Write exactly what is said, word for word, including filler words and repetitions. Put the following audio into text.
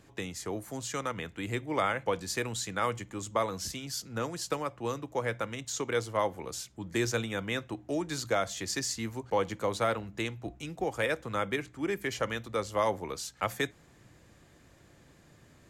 potência ou funcionamento irregular pode ser um sinal de que os balancins não estão atuando corretamente sobre as válvulas. O desalinhamento ou desgaste excessivo pode causar um tempo incorreto na abertura e fechamento das válvulas, afetando